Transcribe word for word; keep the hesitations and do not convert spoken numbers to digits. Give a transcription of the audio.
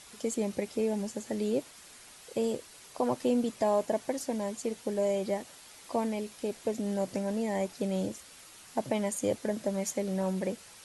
que siempre que íbamos a salir, eh, como que invita a otra persona al círculo de ella con el que pues no tengo ni idea de quién es, apenas si de pronto me sé el nombre,